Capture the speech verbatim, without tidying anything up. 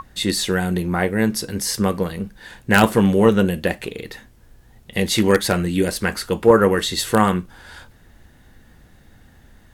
issues surrounding migrants and smuggling now for more than a decade. And she works on the U S Mexico border where she's from.